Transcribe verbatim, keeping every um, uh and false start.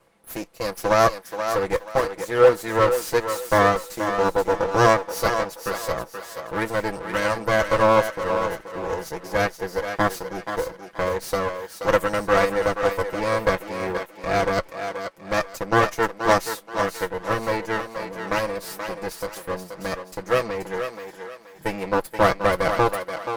feet cancel out, so we get zero point zero zero six five two blah blah blah blah blah seconds per cell. The reason I didn't round that at all is because I wanted it to be as exact as it possibly could. Okay, so whatever number I ended up with at the end, after you add up met to marcher plus marcher to drum major minus the distance from met to drum major, then you multiply it by that whole